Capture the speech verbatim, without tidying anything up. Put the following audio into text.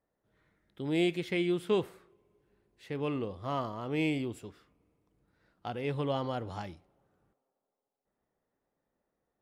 তুমি কি সেই ইউসুফ? সে বলল, হ্যাঁ আমি ইউসুফ, আর এ হলো আমার ভাই।